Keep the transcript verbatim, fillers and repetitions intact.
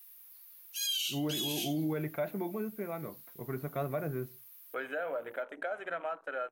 O, o, o L K chamou algumas vezes pra ir lá, meu. Ofereceu casa várias vezes. Pois é, o L K tem casa e Gramado, tá ligado?